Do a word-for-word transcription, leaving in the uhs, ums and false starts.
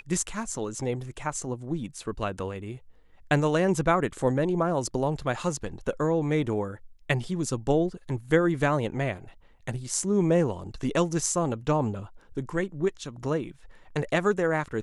"This castle is named the Castle of Weeds," replied the lady, "and the lands about it for many miles belong to my husband, the Earl Mador, and he was a bold and very valiant man, and he slew Maelond, the eldest son of Domna, the great witch of Glaive, and ever thereafter